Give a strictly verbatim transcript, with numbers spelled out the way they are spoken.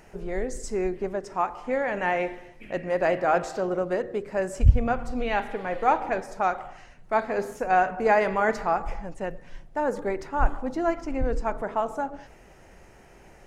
years to give a talk here, and I admit I dodged a little bit because he came up to me after my Brockhaus talk, Brockhaus uh, B I M R talk, and said, "That was a great talk. Would you like to give a talk for HALSA?"